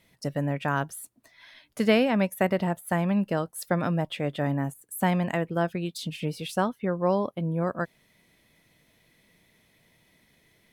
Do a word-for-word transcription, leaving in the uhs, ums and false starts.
in their jobs. Today, I'm excited to have Simon Gilks from Ometria join us. Simon, I would love for you to introduce yourself, your role, and your organization.